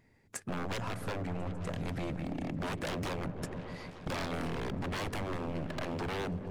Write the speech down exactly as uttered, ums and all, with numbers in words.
الموبايل حرفيا بيموت، يعني بي بي بيتقل جامد، يعني بداية من اندرويد